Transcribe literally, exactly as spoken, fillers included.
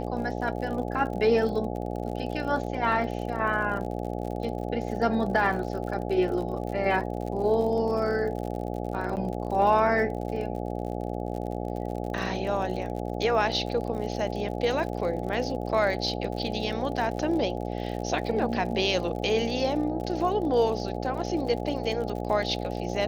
começar pelo cabelo. O que, que você acha que precisa mudar no seu cabelo? É a cor, um corte? Ai, olha, eu acho que eu começaria pela cor, mas o corte eu queria mudar também. Só que o meu cabelo, ele é muito volumoso, então assim, dependendo do corte que eu fizer,